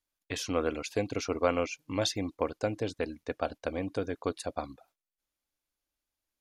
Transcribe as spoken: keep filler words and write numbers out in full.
Es uno de los centros urbanos más importantes del departamento de Cochabamba.